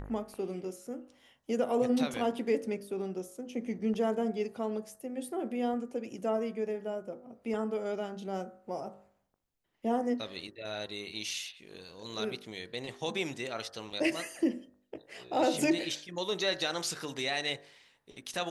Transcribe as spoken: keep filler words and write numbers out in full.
okumak zorundasın. Ya da E alanını tabii. takip etmek zorundasın. Çünkü güncelden geri kalmak istemiyorsun ama bir yanda tabii idari görevler de var. Bir yanda öğrenciler var. Yani Tabii idari iş e, onlar e, bitmiyor. Benim hobimdi araştırma yapmak. E, Şimdi artık işim olunca canım sıkıldı. Yani e, kitap